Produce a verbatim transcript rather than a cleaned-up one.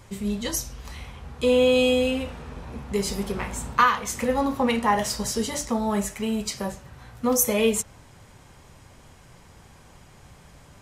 vídeos. E deixa eu ver o que mais. Ah, escreva no comentário as suas sugestões, críticas, não sei.